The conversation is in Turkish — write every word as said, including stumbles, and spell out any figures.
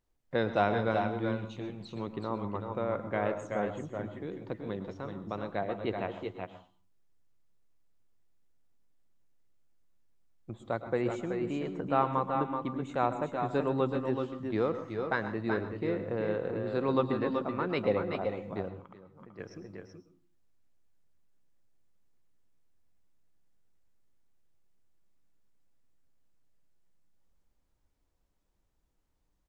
Evet abi ben düğün için smokin almamakta gayet ısrarcıyım çünkü takım elbisem bana gayet yeter. Müstakbel eşim bir damatlık gibi bir şey alsak güzel olabilir diyor. Ben de diyorum ki e, güzel olabilir ama ne gerek var diyorum. Ne diyorsun? Ne diyorsun?